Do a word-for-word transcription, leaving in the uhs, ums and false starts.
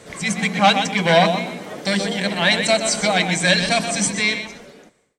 Sie ist bekannt geworden durch ihren Einsatz für ein Gesellschaftssystem,